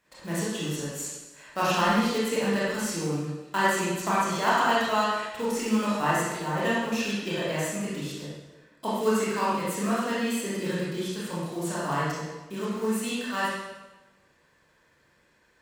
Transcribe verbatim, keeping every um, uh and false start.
Massachusetts. Wahrscheinlich litt sie an Depressionen. Als sie zwanzig Jahre alt war, trug sie nur noch weiße Kleider und schrieb ihre ersten Gedichte. Obwohl sie kaum ihr Zimmer verließ, sind ihre Gedichte von großer Weite. Ihre Poesie greift